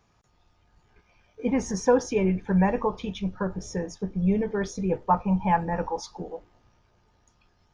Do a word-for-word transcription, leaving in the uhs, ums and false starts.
It is associated for medical teaching purposes with the University of Buckingham Medical School.